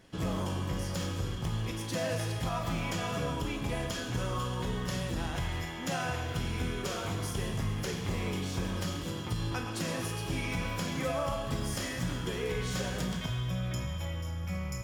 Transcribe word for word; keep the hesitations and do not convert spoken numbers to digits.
It's just coffee on a weekend alone, and I'm not here on extended vacation. I'm just here for your consideration.